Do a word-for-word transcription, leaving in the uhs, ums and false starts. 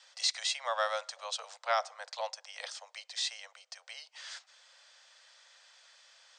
discussie, maar waar we natuurlijk wel eens over praten met klanten die echt van B to C en B to B.